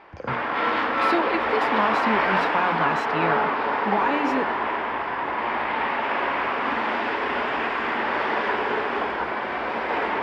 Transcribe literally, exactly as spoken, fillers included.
there. So if this lawsuit was filed last year, why is it